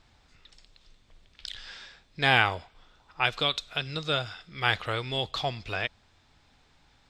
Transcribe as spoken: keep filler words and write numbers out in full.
Now I've got another macro, more complex,